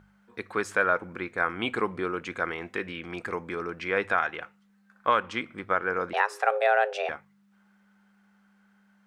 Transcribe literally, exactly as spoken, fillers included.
E questa è la rubrica Microbiologicamente di Microbiologia Italia. Oggi vi parlerò di astrobiologia.